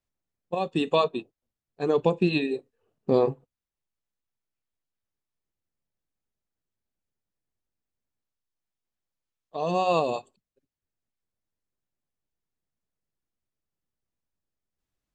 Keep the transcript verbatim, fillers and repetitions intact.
بابي بابي. انا وبابي. اه. اه.